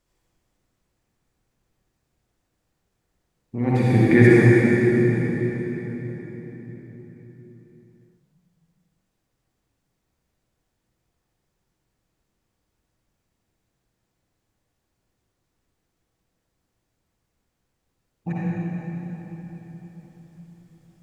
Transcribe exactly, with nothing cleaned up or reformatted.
No manches, ¿el queso?